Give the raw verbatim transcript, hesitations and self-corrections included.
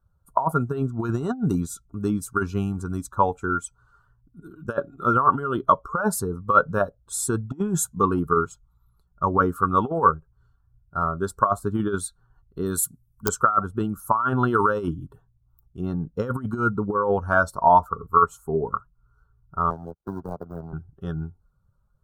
often things within these these regimes and these cultures that aren't merely oppressive, but that seduce believers away from the Lord. Uh, this prostitute is is described as being finely arrayed in every good the world has to offer, verse four. Um, we'll see that again in